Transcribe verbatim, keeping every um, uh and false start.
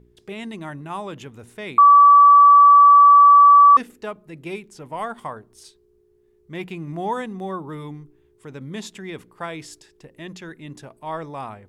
expanding our knowledge of the faith, lift up the gates of our hearts, making more and more room for the mystery of Christ to enter into our lives.